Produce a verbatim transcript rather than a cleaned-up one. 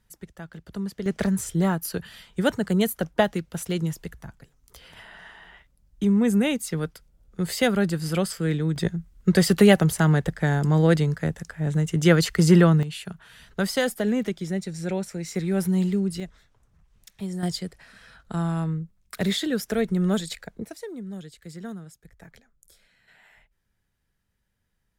спектакль, потом мы спели трансляцию. И вот, наконец-то, пятый, последний спектакль. И мы, знаете, вот все вроде взрослые люди. Ну, то есть это я там самая такая молоденькая, такая, знаете, девочка зеленая еще. Но все остальные такие, знаете, взрослые, серьезные люди. И, значит, эм, решили устроить немножечко, совсем немножечко зеленого спектакля.